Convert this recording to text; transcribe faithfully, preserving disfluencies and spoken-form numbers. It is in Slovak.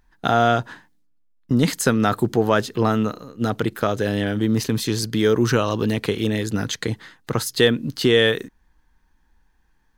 A nechcem nakupovať len napríklad, ja neviem, vymyslím si, že z Biorúža alebo nejakej inej značky. Proste tie